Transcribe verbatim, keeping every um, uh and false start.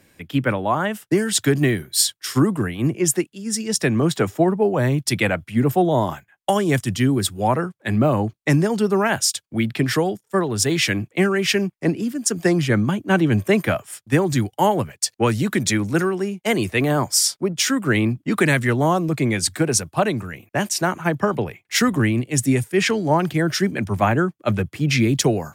To keep it alive, there's good news. TruGreen is the easiest and most affordable way to get a beautiful lawn. All you have to do is water and mow, and they'll do the rest. Weed control, fertilization, aeration, and even some things you might not even think of. They'll do all of it, while you can do literally anything else. With TruGreen, you can have your lawn looking as good as a putting green. That's not hyperbole. TruGreen is the official lawn care treatment provider of the P G A Tour.